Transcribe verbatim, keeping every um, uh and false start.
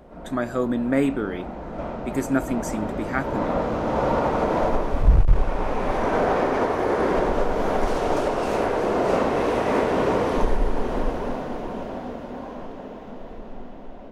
to my home in Maybury because nothing seemed to be happening.